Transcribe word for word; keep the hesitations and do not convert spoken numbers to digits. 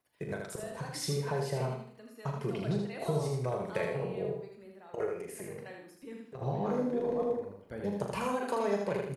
で、なんかそのタクシー配車アプリの個人版みたいなのもあるんですよ。あれも、やっぱ単価はやっぱり